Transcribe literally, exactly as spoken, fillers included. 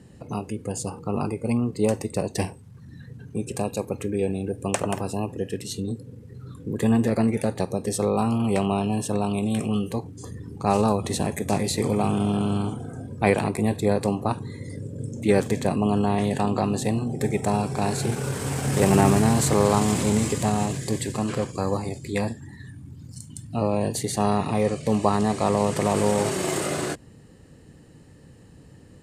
aki basah. Kalau aki kering dia tidak ada. Ini kita copot dulu ya, nih lubang pernapasannya berada di sini. Kemudian nanti akan kita dapati selang, yang mana selang ini untuk kalau di saat kita isi ulang air akinya dia tumpah, biar tidak mengenai rangka mesin, itu kita kasih yang namanya selang ini, kita tujukan ke bawah ya, biar uh, sisa air tumpahannya kalau terlalu